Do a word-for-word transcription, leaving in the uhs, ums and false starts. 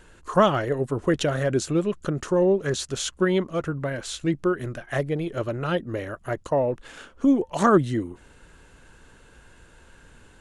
cry over which I had as little control as the scream uttered by a sleeper in the agony of a nightmare, I called, "Who are you?"